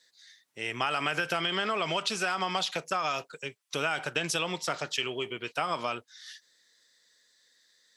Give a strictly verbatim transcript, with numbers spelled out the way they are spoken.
מה למדת ממנו? למרות שזה היה ממש קצר, אתה יודע, הקדנציה לא מוצלחת של אורי בביתר, אבל